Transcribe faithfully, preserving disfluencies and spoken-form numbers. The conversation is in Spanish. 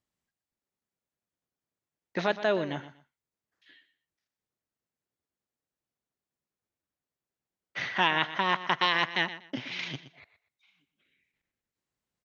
Te falta una.